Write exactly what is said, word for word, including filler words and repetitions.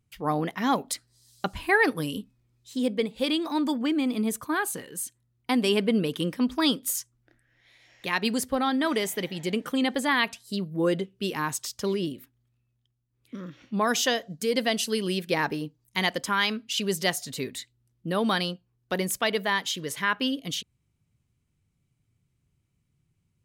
thrown out. Apparently, he had been hitting on the women in his classes, and they had been making complaints. Gabby was put on notice that if he didn't clean up his act, he would be asked to leave. Mm. Marcia did eventually leave Gabby, and at the time, she was destitute. No money, but in spite of that, she was happy and she